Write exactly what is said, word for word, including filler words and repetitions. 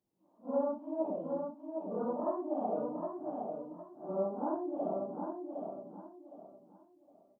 will pay, will pay, will one day, will one day, will one day, will one day.